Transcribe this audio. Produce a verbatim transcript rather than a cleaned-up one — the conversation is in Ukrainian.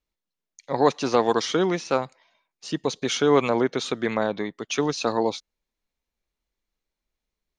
Гості заворушилися, всі поспішили налити собі меду, і почулися голоси: